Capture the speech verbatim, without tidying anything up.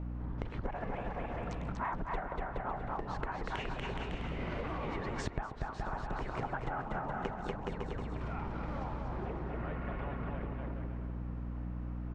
I have a turret, turret, turret. This guy's cheating. He's using spells. If you kill my turret, turret, kill, kill, kill, kill.